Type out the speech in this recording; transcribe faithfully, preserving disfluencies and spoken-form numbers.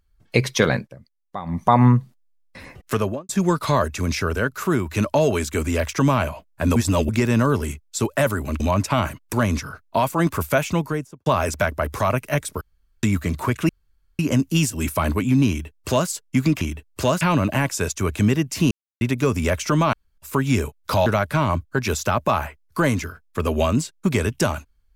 excelentă. Pam, pam. For the ones who work hard to ensure their crew can always go the extra mile, and those who know will get in early so everyone can on time. Grainger, offering professional-grade supplies backed by product experts so you can quickly and easily find what you need. Plus, you can keep. Plus, count on access to a committed team ready to go the extra mile for you. Call dot com or just stop by. Grainger, for the ones who get it done.